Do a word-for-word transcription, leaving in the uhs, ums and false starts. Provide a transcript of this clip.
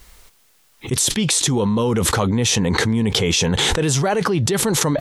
It speaks to a mode of cognition and communication that is radically different from